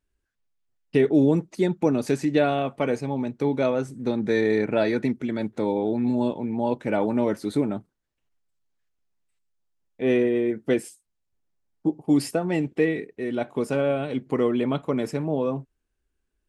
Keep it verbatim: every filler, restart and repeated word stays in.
Que hubo un tiempo, no sé si ya para ese momento jugabas, donde Riot implementó un modo, un modo que era uno versus uno. Eh, pues ju- justamente eh, la cosa, el problema con ese modo